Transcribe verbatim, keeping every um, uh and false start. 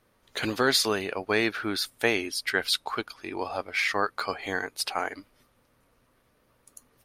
Conversely, a wave whose phase drifts quickly will have a short coherence time.